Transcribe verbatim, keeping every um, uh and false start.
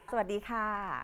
สวัสดีค่ะ